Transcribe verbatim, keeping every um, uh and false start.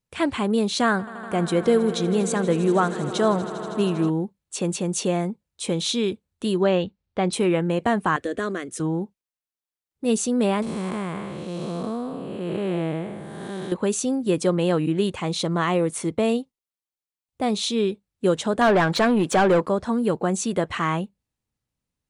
看牌面上，感觉对物质面向的欲望很重，例如钱钱钱、权势、地位，但却仍没办法得到满足，内心没安，灰心也就没有余力谈什么爱而慈悲。但是有抽到两张与交流沟通有关系的牌，